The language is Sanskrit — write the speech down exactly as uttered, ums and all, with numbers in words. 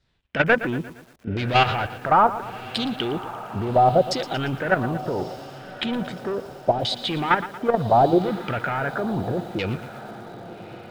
तदपि विवाहात् प्राक्, किन्तु विवाहस्य अनन्तरं तु किञ्चित् पाश्चिमात्य बालिवुड् प्रकारकं नृत्यं